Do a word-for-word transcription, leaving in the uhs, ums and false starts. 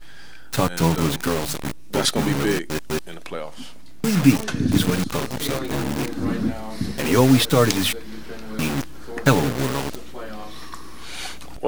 Talk to all those girls. That's going to be big in the playoffs. B is what he called himself. And he always started his hello world.